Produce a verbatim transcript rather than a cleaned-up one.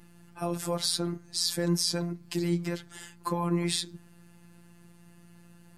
Halvorsen, Svensson, Krieger, Cornelius